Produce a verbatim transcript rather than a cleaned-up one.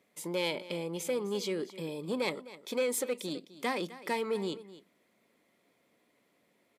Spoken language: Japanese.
ですね、えー、にせんにじゅうにねん記念すべきだいいっかいめに